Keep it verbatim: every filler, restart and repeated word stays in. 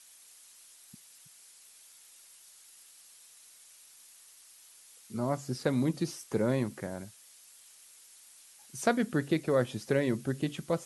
Nossa, isso é muito estranho, cara. Sabe por que que eu acho estranho? Porque, tipo